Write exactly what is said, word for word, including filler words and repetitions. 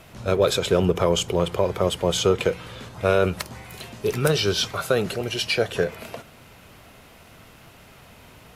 Uh, well, it's actually on the power supply, it's part of the power supply circuit. Um, it measures, I think, let me just check it.